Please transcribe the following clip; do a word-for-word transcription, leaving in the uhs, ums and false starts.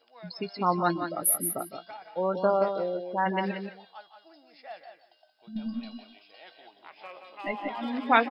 bir çalman gibi aslında. Orada e, kendini kendini farklı